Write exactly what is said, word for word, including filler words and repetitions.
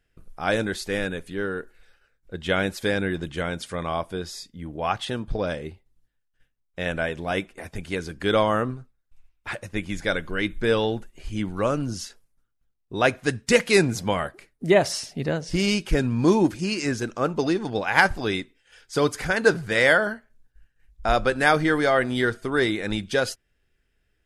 I understand if you're a Giants fan or you're the Giants front office, you watch him play, and I like. I think he has a good arm. I think he's got a great build. He runs like the Dickens, Mark. Yes, he does. He can move. He is an unbelievable athlete. So it's kind of there. Uh, but now here we are in year three, and he just